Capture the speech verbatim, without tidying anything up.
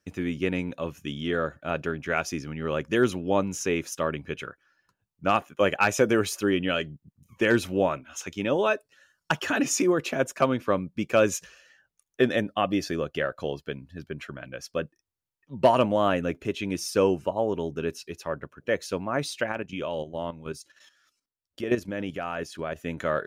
at the beginning of the year uh, during draft season when you were like, there's one safe starting pitcher. Not like I said there was three and you're like, there's one. I was like, you know what? I kind of see where Chad's coming from because, and, and obviously look, Garrett Cole has been, has been tremendous, but bottom line, like pitching is so volatile that it's, it's hard to predict. So my strategy all along was get as many guys who I think are